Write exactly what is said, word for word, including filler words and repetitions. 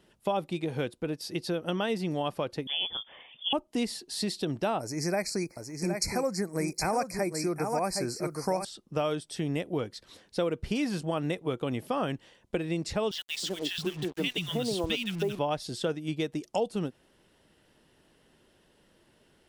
five gigahertz, but it's it's an amazing Wi-Fi technology. What this system does is it actually is it intelligently, intelligently allocates your devices allocates your across device. those two networks. So it appears as one network on your phone, but it intelligently switches them depending on the speed of the devices so that you get the ultimate